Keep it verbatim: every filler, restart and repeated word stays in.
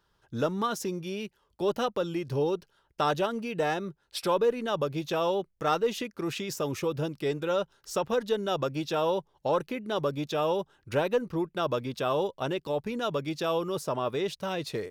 લમ્માસિંગી, કોથાપલ્લી ધોધ, તાજાંગી ડેમ, સ્ટ્રોબેરીના બગીચાઓ, પ્રાદેશિક કૃષિ સંશોધન કેન્દ્ર, સફરજનના બગીચાઓ, ઓર્કિડના બગીચાઓ, ડ્રેગન ફ્રૂટના બગીચાઓ અને કોફીના બગીચાઓનો સમાવેશ થાય છે.